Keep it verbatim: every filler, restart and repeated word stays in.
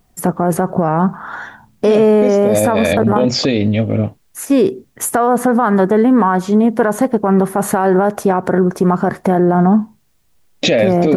questa cosa qua Eh, questo e stavo è un buon salvando. segno però. Sì, stavo salvando delle immagini, però sai che quando fa salva ti apre l'ultima cartella, no? Che Certo,